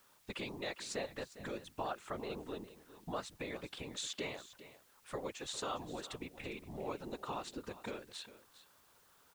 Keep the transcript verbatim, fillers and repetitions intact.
The king next said that goods bought from England must bear the king's stamp, for which a sum was to be paid more than the cost of the goods.